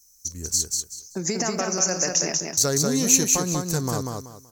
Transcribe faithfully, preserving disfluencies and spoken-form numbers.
Witam bardzo serdecznie. Zajmuje się Pani tematem